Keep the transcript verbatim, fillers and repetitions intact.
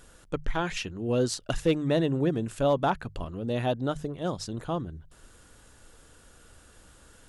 But passion was a thing men and women fell back upon when they had nothing else in common.